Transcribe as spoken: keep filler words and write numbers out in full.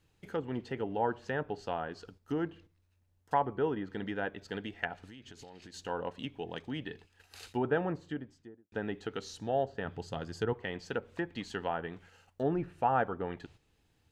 Because when you take a large sample size, a good probability is going to be that it's going to be half of each as long as they start off equal like we did. But then when students did, then they took a small sample size. They said, okay, instead of fifty surviving, only five are going to